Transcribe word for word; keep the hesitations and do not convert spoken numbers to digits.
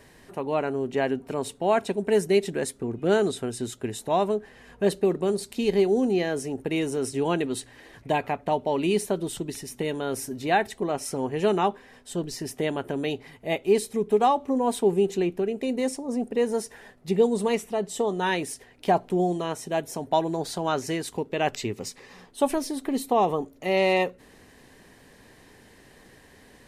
Agora no Diário do Transporte, é com o presidente do S P Urbanos, Francisco Cristóvão, o S P Urbanos que reúne as empresas de ônibus da capital paulista, dos subsistemas de articulação regional, subsistema também é, estrutural, para o nosso ouvinte leitor entender, são as empresas, digamos, mais tradicionais que atuam na cidade de São Paulo, não são as ex-cooperativas. Senhor Francisco Cristóvão, é...